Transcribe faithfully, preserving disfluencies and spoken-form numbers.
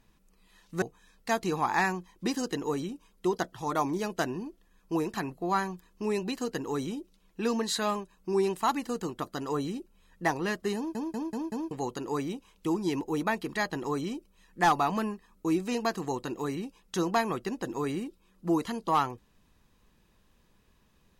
Cao Thị Hòa An, Bí thư Tỉnh ủy, Chủ tịch Hội đồng Nhân dân tỉnh, Nguyễn Thành Quang, nguyên Bí thư Tỉnh ủy, Lưu Minh Sơn, nguyên Phó Bí thư Thường trực Tỉnh ủy, Đặng Lê Tiến, vụ Tỉnh ủy, Chủ nhiệm Ủy ban Kiểm tra Tỉnh ủy, Đào Bảo Minh, Ủy viên Ban Thường vụ Tỉnh ủy, Trưởng ban Nội chính Tỉnh ủy, Bùi Thanh Toàn,